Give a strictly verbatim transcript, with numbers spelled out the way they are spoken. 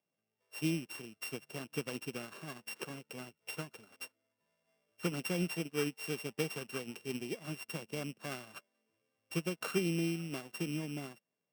Key seats have captivated our hearts quite like chocolate. From its ancient roots as a bitter drink in the Aztec Empire, to the creamy melt in your mouth